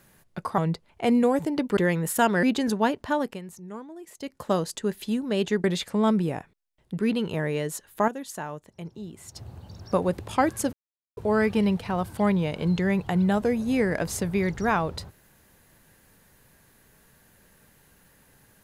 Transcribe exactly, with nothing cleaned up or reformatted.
Across and north into Britain during the summer, region's white pelicans normally stick close to a few major British Columbia breeding areas farther south and east. But with parts of Oregon and California enduring another year of severe drought,